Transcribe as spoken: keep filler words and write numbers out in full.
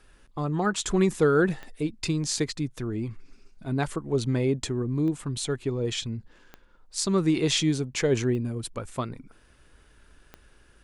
On March twenty-third, eighteen sixty-three, an effort was made to remove from circulation some of the issues of Treasury notes by funding them.